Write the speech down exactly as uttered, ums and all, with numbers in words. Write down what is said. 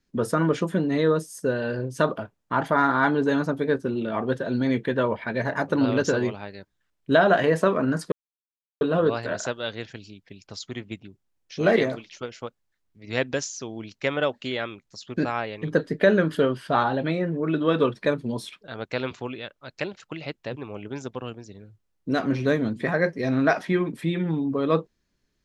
بس انا بشوف ان هي بس آه، سابقه، عارفه عامل زي مثلا فكره العربيات الالماني وكده وحاجات، حتى لا ولا الموديلات سابقة القديمه. ولا حاجة. لا لا، هي سابقه الناس كلها والله ما بت... سابقة غير في ال- في التصوير الفيديو. لا شوية يا، شوية شوية فيديوهات بس، والكاميرا اوكي يا عم، التصوير بتاعها يعني. انت بتتكلم في, في عالميا وورلد وايد ولا بتتكلم في مصر؟ انا بتكلم في يعني بتكلم في كل حتة يا ابني، ما هو اللي بينزل بره اللي بينزل هنا. لا مش دايما، في حاجات يعني، لا في في موبايلات